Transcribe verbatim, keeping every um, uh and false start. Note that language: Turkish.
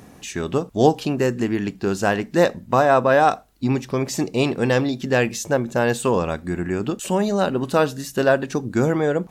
geçiyordu. Walking Dead'le birlikte özellikle baya baya Image Comics'in en önemli iki dergisinden bir tanesi olarak görülüyordu. Son yıllarda bu tarz listelerde çok görmüyorum